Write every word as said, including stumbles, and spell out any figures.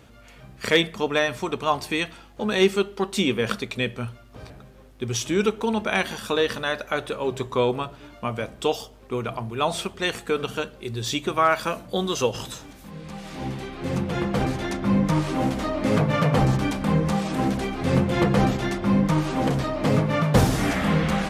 Geen probleem voor de brandweer om even het portier weg te knippen. De bestuurder kon op eigen gelegenheid uit de auto komen, maar werd toch door de ambulanceverpleegkundige in de ziekenwagen onderzocht.